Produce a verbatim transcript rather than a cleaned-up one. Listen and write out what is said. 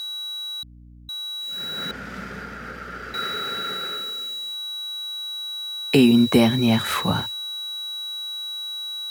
Et une dernière fois.